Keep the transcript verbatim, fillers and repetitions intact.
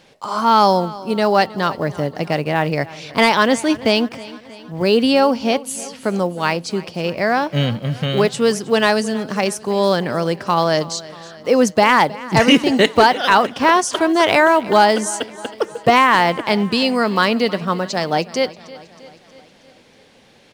Oh, you know what? Not worth it. I got to get out of here. And I honestly think radio hits from the Y two K era, mm-hmm. which was when I was in high school and early college, it was bad. Everything but Outkast from that era was bad. And being reminded of how much I liked it